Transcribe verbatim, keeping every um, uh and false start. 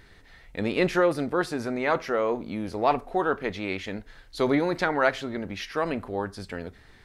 And the intros and verses in the outro use a lot of chord arpeggiation, so the only time we're actually going to be strumming chords is during the